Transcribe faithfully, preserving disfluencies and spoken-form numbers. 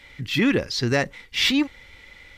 Judah, so that she